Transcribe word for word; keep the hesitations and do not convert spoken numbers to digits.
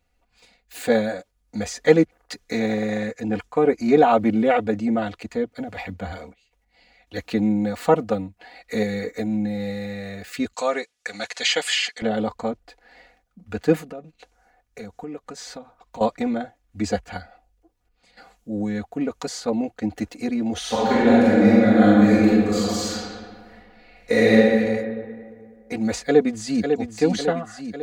فمسألة آه إن القارئ يلعب اللعبة دي مع الكتاب أنا بحبها قوي. لكن فرضا آه إن في قارئ ما اكتشفش العلاقات، بتفضل آه كل قصة قائمة بذاتها، وكل قصة ممكن تتقري مستقلة تماما عن بقية القصص. آه المسألة بتزيد وبتوسع